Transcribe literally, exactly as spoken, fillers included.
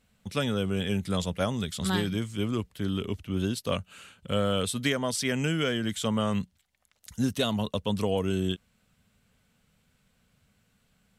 Och längre är det inte lönsamt än liksom. Så det, det, är, det är väl upp till, upp till bevis där. Uh, så det man ser nu är ju liksom en lite grann att man drar i